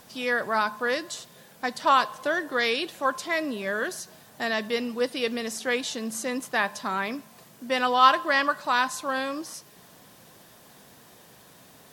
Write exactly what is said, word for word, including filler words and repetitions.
here at Rockbridge. I taught third grade for ten years, and I've been with the administration since that time. Been a lot of grammar classrooms,